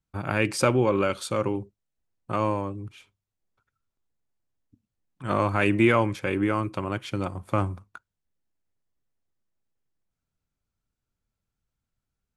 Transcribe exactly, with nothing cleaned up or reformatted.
هيكسبوا ولا يخسروا؟ اه مش اه هيبيعوا مش هيبيعوا، انت مالكش دعوة، فاهمك.